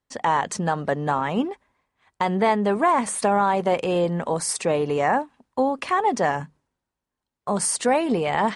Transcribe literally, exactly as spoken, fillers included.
at number nine, and then the rest are either in Australia or Canada. Australia